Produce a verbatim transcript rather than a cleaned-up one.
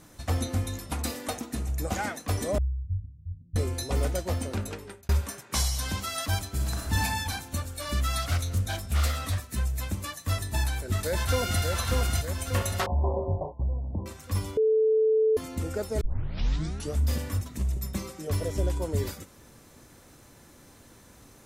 No, no. Mandate a acostar. Perfecto, perfecto, perfecto. Búscate el bicho y ofrécele comida.